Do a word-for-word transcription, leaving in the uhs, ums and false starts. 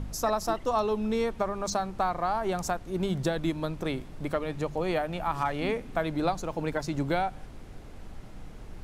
salah satu alumni Taruna Nusantara yang saat ini jadi menteri di kabinet Jokowi, yakni A H Y, tadi bilang sudah komunikasi juga